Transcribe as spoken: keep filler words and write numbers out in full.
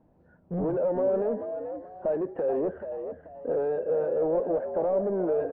والأمانة هاي للتاريخ واحترام